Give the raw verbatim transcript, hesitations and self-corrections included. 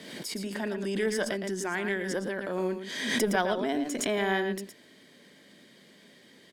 to be kind of leaders and designers of their own development. And